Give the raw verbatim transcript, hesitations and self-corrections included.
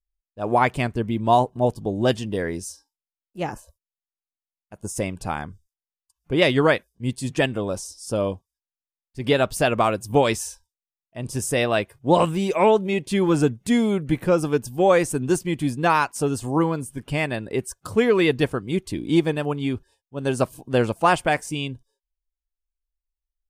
that why can't there be mul- multiple legendaries? Yes. At the same time. But yeah, you're right. Mewtwo's genderless. So to get upset about its voice and to say like, well, the old Mewtwo was a dude because of its voice and this Mewtwo's not, so this ruins the canon. It's clearly a different Mewtwo. Even when you when there's a there's a flashback scene